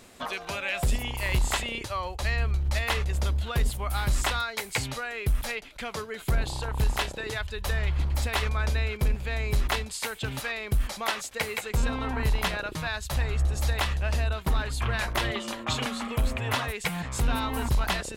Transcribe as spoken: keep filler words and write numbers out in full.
But as T A C O M A is the place where I sign and spray, pay, cover, refresh surfaces day after day. Tell you my name in vain, in search of fame. Mine stays accelerating at a fast pace to stay ahead of life's rat race. Shoes loosely laced, style is my essence.